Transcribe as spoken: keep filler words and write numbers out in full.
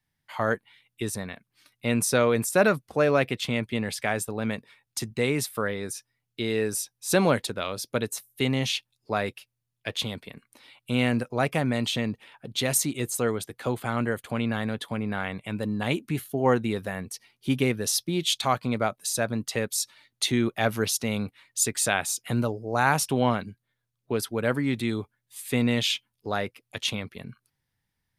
heart is in it. And so instead of play like a champion or sky's the limit, today's phrase is similar to those, but it's finish like a champion. And like I mentioned, Jesse Itzler was the co-founder of twenty-nine oh twenty-nine. And the night before the event, he gave this speech talking about the seven tips to Everesting success. And the last one was, whatever you do, finish like a champion.